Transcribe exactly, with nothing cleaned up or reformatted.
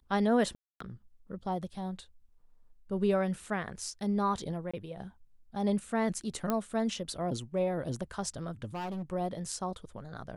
"I know it, madam," replied the Count. "But we are in France, and not in Arabia, and in France eternal friendships are as rare as the custom of dividing bread and salt with one another.